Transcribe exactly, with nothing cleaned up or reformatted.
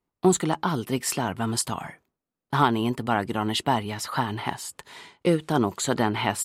Hon skulle aldrig slarva med Star. Han är inte bara Granersbergas stjärnhäst, utan också den häst